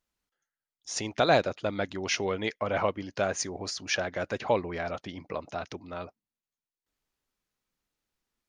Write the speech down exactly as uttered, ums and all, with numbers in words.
Szinte lehetetlen megjósolni a rehabilitáció hosszúságát egy hallójárati implantátumnál.